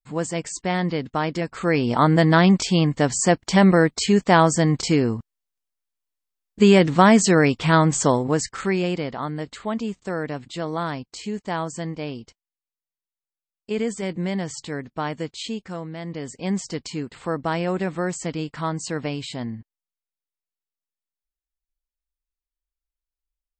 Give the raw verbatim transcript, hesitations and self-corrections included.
was expanded by decree on the nineteenth of September two thousand two. The Advisory Council was created on the twenty-third of July two thousand eight. It is administered by the Chico Mendes Institute for Biodiversity Conservation.